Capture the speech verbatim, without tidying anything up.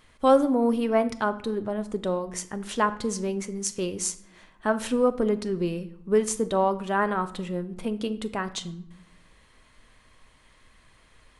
Furthermore, he went up to one of the dogs and flapped his wings in his face and flew up a little way, whilst the dog ran after him, thinking to catch him.